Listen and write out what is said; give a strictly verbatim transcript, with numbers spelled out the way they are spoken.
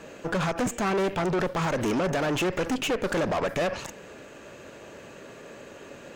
හත ස්ථානයේ පන්දුර පහර දීම ධනංජය ප්‍රතික්ෂේප කළ බවට